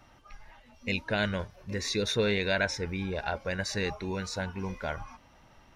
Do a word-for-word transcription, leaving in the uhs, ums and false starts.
Elcano, deseoso de llegar a Sevilla, apenas se detuvo en Sanlúcar.